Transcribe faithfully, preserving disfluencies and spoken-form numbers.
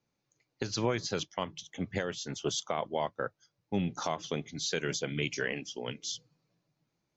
His voice has prompted comparisons with Scott Walker, whom Coughlan considers a major influence.